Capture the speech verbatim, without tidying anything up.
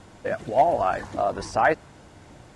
walleye, uh, the size